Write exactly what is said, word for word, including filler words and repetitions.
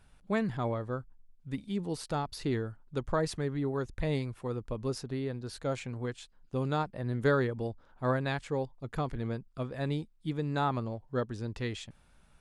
When, however, the evil stops here, the price may be worth paying for the publicity and discussion which, though not an invariable, are a natural accompaniment of any even nominal representation.